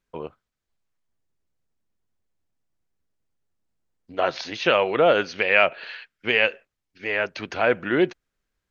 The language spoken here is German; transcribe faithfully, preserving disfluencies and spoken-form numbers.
Aber, na sicher, oder? Es wäre, wäre, wäre total blöd.